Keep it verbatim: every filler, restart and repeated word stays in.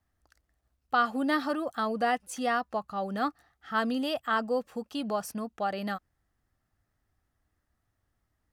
पाहुनाहरू आउँदा चिया पकाउन हामीले आगो फुकिबस्नु परेन।